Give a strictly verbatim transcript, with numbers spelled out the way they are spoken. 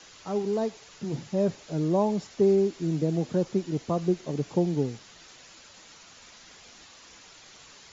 I would like to have a long stay in Democratic Republic of the Congo.